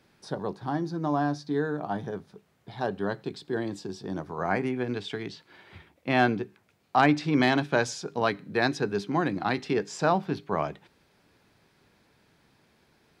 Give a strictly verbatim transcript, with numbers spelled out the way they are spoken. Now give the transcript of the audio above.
several times in the last year. I have had direct experiences in a variety of industries. And I T manifests, like Dan said this morning, I T itself is broad.